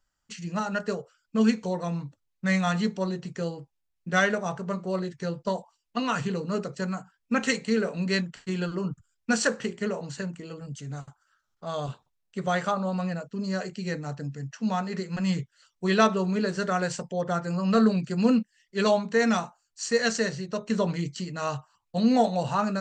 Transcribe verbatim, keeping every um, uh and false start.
Nga na teo no hi koram ngai nga ji political dialogue akaban political to anga hilo no tak chana na thei kilo ongen kilo lun na sep thei kilo ong sem kilo lun china a ki vai kha no mangena tunia ikigen na tem pen thuman ide mani we love do mile zata le support ta teng na lung ki mun ilom te na C S S to ki zom hi chi na ong ngo ngo hang na